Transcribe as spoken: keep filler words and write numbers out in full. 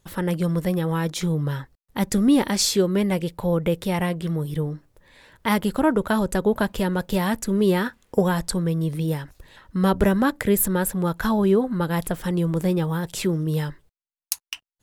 Fanagio muthenya wa Juma. Atumia acio mena gikonde kia rangi muiru. Angikorwo ndukahota guka kiama kia atumia, ugatumenyithia. Mabura ma Christmas mwaka uyu magatafanio muthenya wa Kiumia.